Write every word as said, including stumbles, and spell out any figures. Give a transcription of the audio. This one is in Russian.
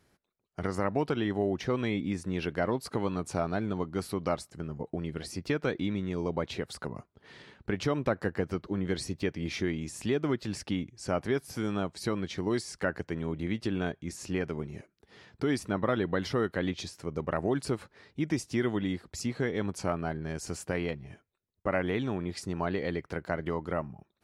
Разработали его ученые из Нижегородского национального государственного университета имени Лобачевского. Причем, так как этот университет еще и исследовательский, соответственно, все началось, как это ни удивительно, исследования. То есть набрали большое количество добровольцев и тестировали их психоэмоциональное состояние. Параллельно у них снимали электрокардиограмму.